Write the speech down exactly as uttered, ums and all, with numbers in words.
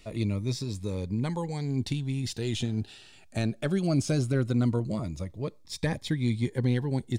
Uh, you know, this is the number one T V station, and everyone says they're the number ones. Like, what stats are you? I mean, everyone. It's